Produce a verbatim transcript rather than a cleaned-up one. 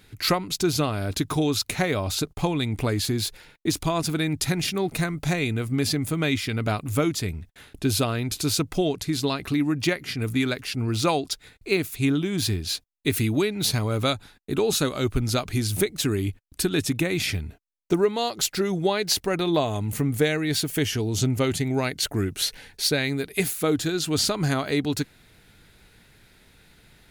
Trump's desire to cause chaos at polling places is part of an intentional campaign of misinformation about voting, designed to support his likely rejection of the election result if he loses. If he wins, however, it also opens up his victory to litigation. The remarks drew widespread alarm from various officials and voting rights groups, saying that if voters were somehow able to